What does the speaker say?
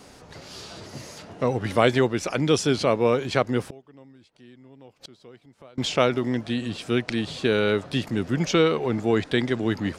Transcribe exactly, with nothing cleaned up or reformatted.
Ob ich weiß nicht, ob es anders ist, aber ich habe mir vorgenommen, ich gehe nur noch zu solchen Veranstaltungen, die ich wirklich, die ich mir wünsche und wo ich denke, wo ich mich